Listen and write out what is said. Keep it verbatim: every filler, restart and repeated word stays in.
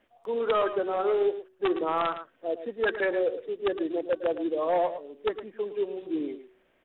ခုတော့ကျွန်တော်တို့ဒီမှာဖြစ်ပြခဲ့တဲ့အဖြစ်အပျက်တွေနဲ့ပတ်သက်ပြီးတော့ပျက်စီးဆုံးရှုံးမှုတွေ